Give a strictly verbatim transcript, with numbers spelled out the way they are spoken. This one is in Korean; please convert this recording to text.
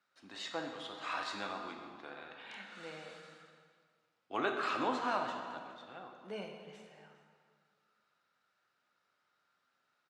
근데 시간이 벌써 다 지나가고 있는데. 네. 원래 간호사 하셨다면서요? 네, 그랬어요.